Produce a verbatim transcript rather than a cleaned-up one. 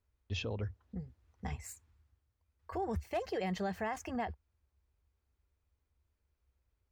the shoulder. Mm, nice. Cool. Well, thank you, Angela, for asking that